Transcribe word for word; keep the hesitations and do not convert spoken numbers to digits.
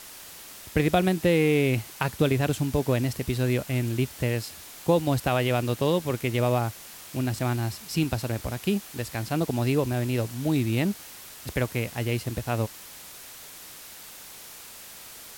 Principalmente actualizaros un poco en este episodio en Lifters cómo estaba llevando todo, porque llevaba unas semanas sin pasarme por aquí, descansando. Como digo, me ha venido muy bien. Espero que hayáis empezado